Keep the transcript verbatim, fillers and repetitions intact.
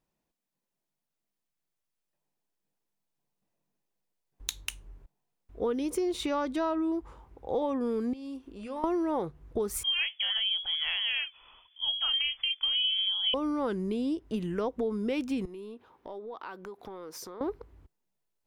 Òní tí ń ṣe ọjọ́rú, oòrùn ni yóò ràn, kò sí ó ràn ní ìlọ́po méjì ní ọwọ́ aago kan ọ̀sán.